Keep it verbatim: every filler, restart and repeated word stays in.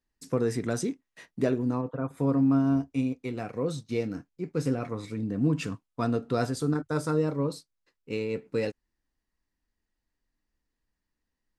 por decirlo así, de alguna otra forma eh, el arroz llena y pues el arroz rinde mucho. Cuando tú haces una taza de arroz, eh, puede